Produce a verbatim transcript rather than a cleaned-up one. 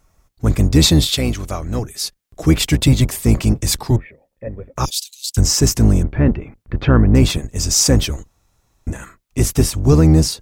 When conditions change without notice, quick strategic thinking is crucial, and with obstacles consistently impending, determination is essential. It's this willingness